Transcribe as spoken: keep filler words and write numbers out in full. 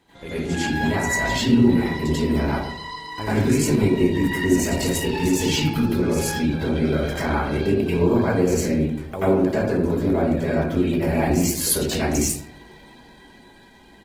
Regicineața și lumea în general ar dori să mai dedicând această piesă și tuturor scriitorilor care, în Europa de răsărit, au luptat împotriva literaturii realist-socialist.